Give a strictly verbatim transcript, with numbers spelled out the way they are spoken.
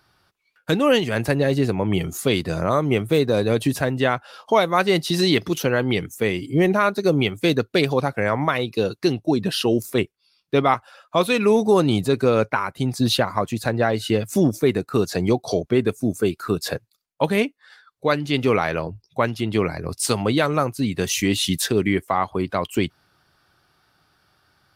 很多人喜欢参加一些什么免费的，然后免费的然后去参加，后来发现其实也不全然免费，因为他这个免费的背后他可能要卖一个更贵的收费，对吧？好，所以如果你这个打听之下好去参加一些付费的课程，有口碑的付费课程 OK， 关键就来了，关键就来了，怎么样让自己的学习策略发挥到最